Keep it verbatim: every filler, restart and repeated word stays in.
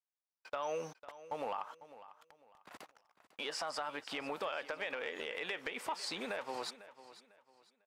Então, vamos lá, vamos lá, vamos lá. E essas árvores aqui é muito... Tá vendo? Ele, ele é bem facinho, né?